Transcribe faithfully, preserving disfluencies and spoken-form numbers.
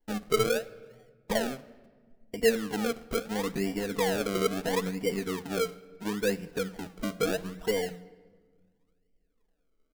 Again, the next person want to be, get a go all the way to the bottom and get you the room breaking done to two thousand ten.